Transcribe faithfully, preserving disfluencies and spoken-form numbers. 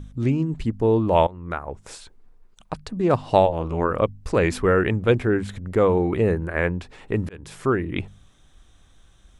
Lean people, long mouths. Ought to be a hall or a place where inventors could go in and invent free.